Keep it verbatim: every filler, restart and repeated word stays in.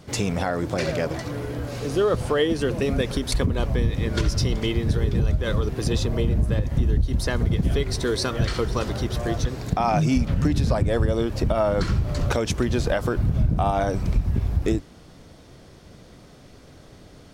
Team, how are we playing together? Is there a phrase or theme that keeps coming up in, in these team meetings or anything like that, or the position meetings that either keeps having to get fixed or something that Coach Levitt keeps preaching? Uh, he preaches like every other t- uh, coach preaches, effort. Uh, it